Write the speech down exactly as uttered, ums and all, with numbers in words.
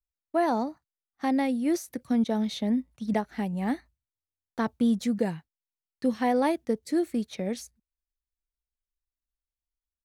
Well, Hannah used the conjunction tidak hanya, tapi juga to highlight the two features